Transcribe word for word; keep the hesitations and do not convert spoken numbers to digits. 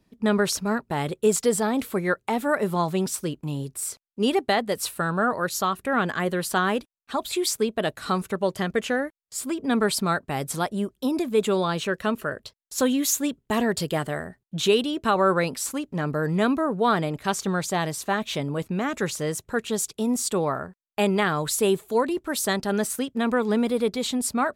Sleep Number Smart Bed is designed for your ever-evolving sleep needs. Need a bed that's firmer or softer on either side? Helps you sleep at a comfortable temperature? Sleep Number Smart Beds let you individualize your comfort, so you sleep better together. J D Power ranks Sleep Number number one in customer satisfaction with mattresses purchased in-store. And now, save forty percent on the Sleep Number Limited Edition Smart